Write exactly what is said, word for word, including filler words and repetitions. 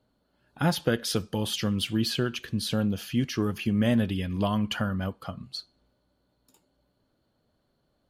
Aspects of Bostrom's research concern the future of humanity and long-term outcomes.